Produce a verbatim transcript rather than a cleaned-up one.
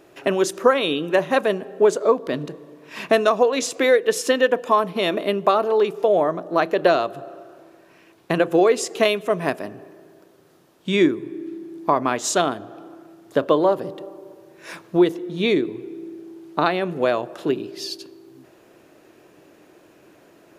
and was praying, the heaven was opened, and the Holy Spirit descended upon him in bodily form like a dove. And a voice came from heaven, "You are my Son, the Beloved. With you I am well pleased."